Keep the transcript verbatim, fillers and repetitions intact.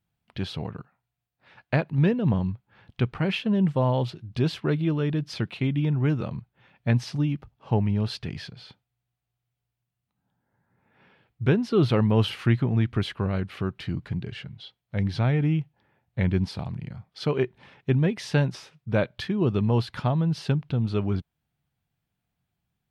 disorder. At minimum, depression involves dysregulated circadian rhythm and sleep homeostasis. Benzos are most frequently prescribed for two conditions, anxiety and insomnia. So it, it makes sense that two of the most common symptoms of